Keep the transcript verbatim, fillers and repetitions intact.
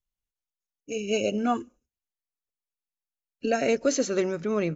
E non- la- e questo è stato il mio primo libro.